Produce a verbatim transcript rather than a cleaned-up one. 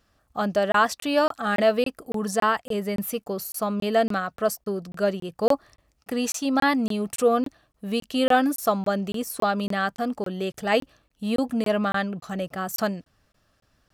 अन्तर्राष्ट्रिय आणविक ऊर्जा एजेन्सीको सम्मेलनमा प्रस्तुत गरिएको कृषिमा न्युट्रोन विकिरणसम्बन्धी स्वामीनाथनको लेखलाई युग निर्माण भनेका छन्।